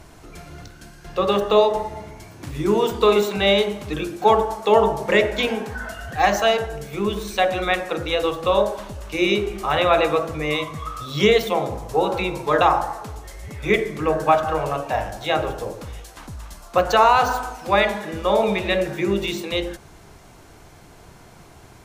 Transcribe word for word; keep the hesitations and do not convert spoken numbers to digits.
तो दोस्तों व्यूज तो इसने रिकॉर्ड तोड़ ब्रेकिंग ऐसा व्यूज सेटलमेंट कर दिया दोस्तों कि आने वाले वक्त में ये सॉन्ग बहुत ही बड़ा हिट ब्लॉकबस्टर होना तय है। जी हाँ दोस्तों, पचास पॉइंट नौ मिलियन व्यूज इसने